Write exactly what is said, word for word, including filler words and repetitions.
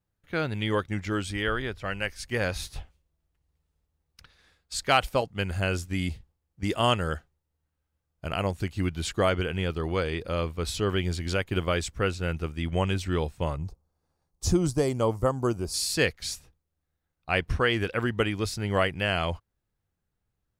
in the New York, New Jersey area. It's our next guest. Scott Feltman has the the honor, and I don't think he would describe it any other way, of uh, serving as Executive Vice President of the One Israel Fund. Tuesday, November the sixth, I pray that everybody listening right now